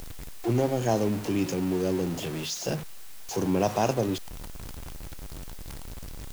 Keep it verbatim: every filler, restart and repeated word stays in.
Una vegada omplit el model d'entrevista, formarà part de l'història.